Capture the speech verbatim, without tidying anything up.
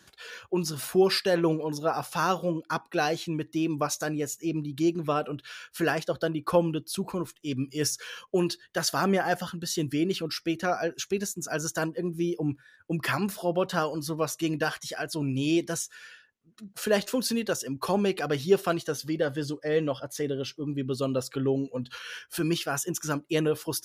unsere Vorstellungen, unsere Erfahrungen abgleichen mit dem, was dann jetzt eben die Gegenwart und vielleicht auch dann die kommende Zukunft eben ist. Und das war mir einfach ein bisschen wenig und später, spätestens als es dann irgendwie um, um Kampfroboter und sowas ging, dachte ich also, nee, das vielleicht funktioniert das im Comic, aber hier fand ich das weder visuell noch erzählerisch irgendwie besonders gelungen und für mich war es insgesamt eher eine Frustration